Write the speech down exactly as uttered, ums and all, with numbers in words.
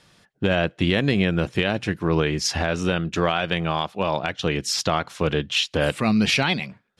that the ending in the theatric release has them driving off. Well, actually, it's stock footage that from The Shining.